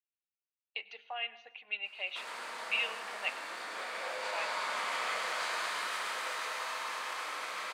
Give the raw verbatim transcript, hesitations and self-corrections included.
It defines the communication. Feel connected.